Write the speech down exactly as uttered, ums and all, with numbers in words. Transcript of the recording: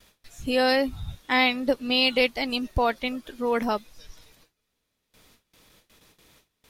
here and made it an important road hub.